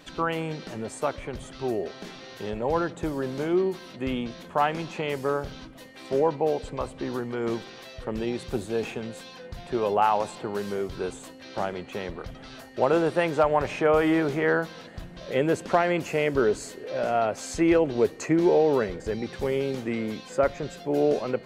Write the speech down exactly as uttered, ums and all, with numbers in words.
screen and the suction spool. In order to remove the priming chamber, four bolts must be removed from these positions to allow us to remove this priming chamber. One of the things I want to show you here, in this priming chamber is uh, sealed with two O-rings in between the suction spool and the